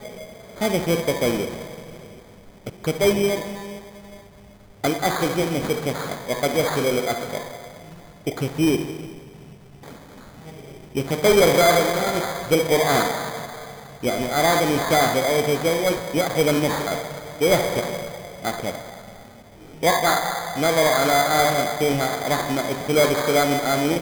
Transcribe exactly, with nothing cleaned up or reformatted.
هذا في التسير. التسير الأصل جنة الكسر وقد يصل إلى الأكثر وكثير. يتطير بعض الناس بالقرآن، يعني أراد أن يسافر أو يتزوج يأخذ المصحف ويفتح هكذا، يقع نظر على آية فيها رحمة ابتلاء بالسلام آمين